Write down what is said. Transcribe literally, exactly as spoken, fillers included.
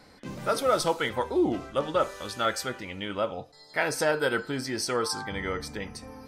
That's what I was hoping for. Ooh, leveled up. I was not expecting a new level. Kinda sad that our Plesiosaurus is gonna go extinct.